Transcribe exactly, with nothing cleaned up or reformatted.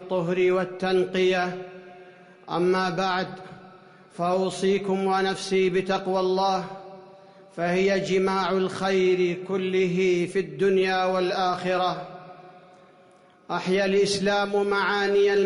الطهر والتنقية. أما بعد، فأوصيكم ونفسي بتقوى الله، فهي جماع الخير كله في الدنيا والآخرة. أحيا الإسلام معاني